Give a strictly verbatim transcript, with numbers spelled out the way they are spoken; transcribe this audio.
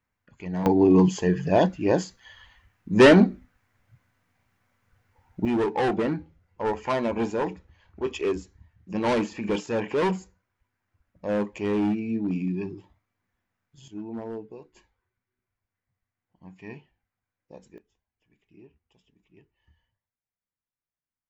Okay, now we will save that. Yes. Then we will open our final result, which is the noise figure circles. Okay, we will zoom a little bit. Okay, that's good. To be clear, just to be clear.